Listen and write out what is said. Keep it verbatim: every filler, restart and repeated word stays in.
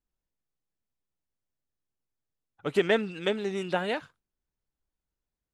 Ok, même, même les lignes d'arrière?